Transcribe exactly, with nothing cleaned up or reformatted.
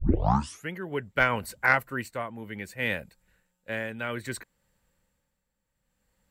his finger would bounce after he stopped moving his hand. And I was just...